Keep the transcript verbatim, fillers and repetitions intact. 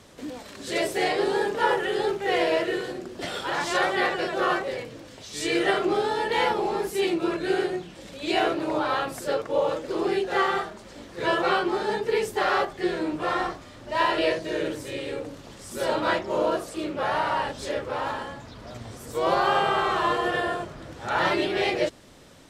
Și se întărâm pe rând, așa pleacă toate, și rămâne un singur gând. Eu nu am să pot uita că m-am întristat cândva, dar e târziu să mai pot schimba ceva. Zboară anii mei de